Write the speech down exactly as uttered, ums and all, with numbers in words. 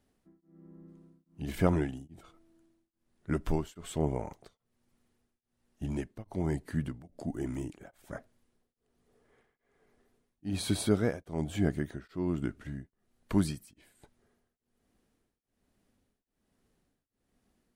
Il ferme le livre, le pose sur son ventre. Il n'est pas convaincu de beaucoup aimer la fin. Il se serait attendu à quelque chose de plus positif.